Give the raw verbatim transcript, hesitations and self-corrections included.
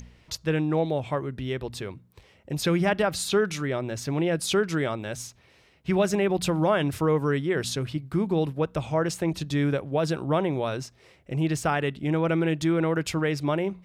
than a normal heart would be able to. And so he had to have surgery on this. And when he had surgery on this, he wasn't able to run for over a year. So he Googled what the hardest thing to do that wasn't running was. And he decided, you know what I'm going to do in order to raise money?